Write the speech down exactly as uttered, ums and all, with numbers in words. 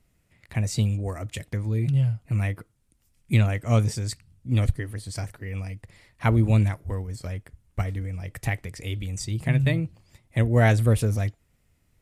kind of seeing war objectively. Yeah. And like, you know, like, oh, this is North Korea versus South Korea. And like how we won that war was like by doing like tactics A, B, and C kind mm-hmm. of thing. And whereas versus like